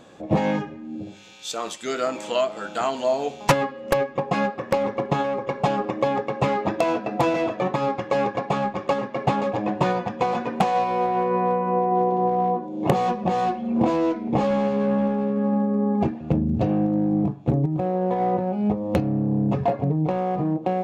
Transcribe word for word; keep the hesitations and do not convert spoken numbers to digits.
Sounds good unplug or down low.